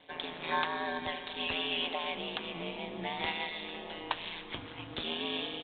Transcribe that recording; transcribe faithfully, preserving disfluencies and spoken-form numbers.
기다리는 날 항상 기